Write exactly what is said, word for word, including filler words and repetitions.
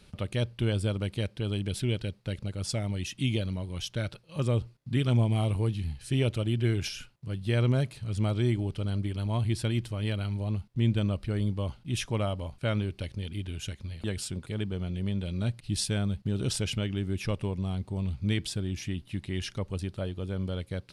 A kétezerben, kétezer-egyben születetteknek a száma is igen magas. Tehát az a dilemma már, hogy fiatal, idős vagy gyermek, az már régóta nem dilemma, hiszen itt van, jelen van mindennapjainkban, iskolába, felnőtteknél, időseknél. Igyekszünk elébe menni mindennek, hiszen mi az összes meglévő csatornánkon népszerűsítjük és kapacitáljuk az embereket